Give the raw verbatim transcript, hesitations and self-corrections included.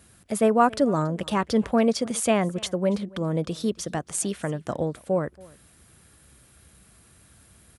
As they walked along, the captain pointed to the sand which the wind had blown into heaps about the seafront of the old fort.